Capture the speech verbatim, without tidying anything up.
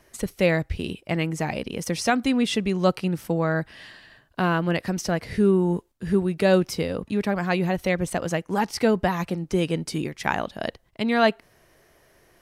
to therapy and anxiety? Is there something we should be looking for um, when it comes to like who who we go to? You were talking about how you had a therapist that was like, let's go back and dig into your childhood. And you're like,